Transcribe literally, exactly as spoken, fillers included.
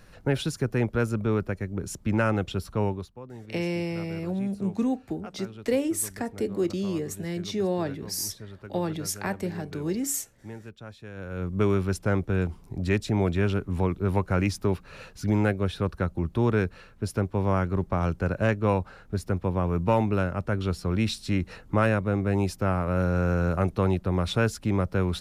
No e wszystkie te imprezy były tak jakby spinane przez koło gospodyń wiejskich, é um, um grupo de três categorias, né, de óleos. Óleos aterradores. W międzyczasie były występy dzieci, młodzieży, wokalistów z Gminnego Ośrodka Kultury, występowała grupa Alter Ego, występowały bąble, a także soliści, Maja bębenista, e, Antoni Tomaszewski, Mateusz